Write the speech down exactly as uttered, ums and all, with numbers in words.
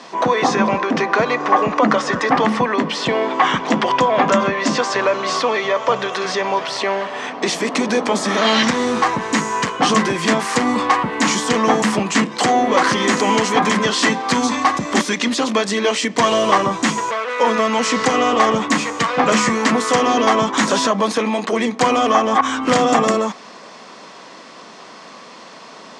Quoi ils seront de t'égaler, pourront pas car c'était toi full option. Gros pour toi on doit réussir, c'est la mission et y a pas de deuxième option. Et je fais que de penser à nous, j'en deviens fou. Je suis solo au fond du trou, à crier ton nom je vais devenir chez tout. Pour ceux qui me cherchent, bah dis-leur je suis pas là là là. Oh non non je suis pas là là là. Là je suis au Moussa là là là. Ça charbonne seulement pour l'impa là là là. Là là là là.